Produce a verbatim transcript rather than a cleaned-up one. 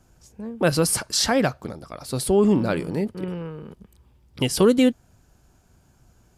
ね、まあそれはシャイラックなんだから、そそういう風になるよねっていう、うん、でそれで言う